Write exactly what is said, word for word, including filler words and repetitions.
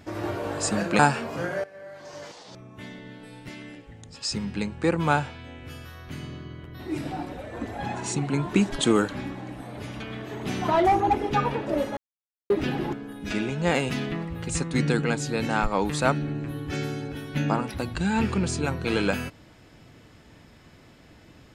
Simpleng Simpleng pirma, simpleng picture. Galing nga eh, kasi sa Twitter ko lang sila nakakausap. Parang tagal ko na silang kilala.